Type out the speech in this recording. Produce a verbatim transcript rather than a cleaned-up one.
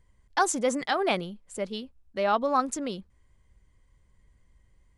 "Elsa doesn't own any," said he. "They all belong to me."